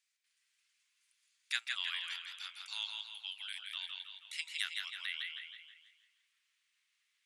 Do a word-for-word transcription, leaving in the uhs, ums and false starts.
近來頻撲無聯絡，聽日揾你。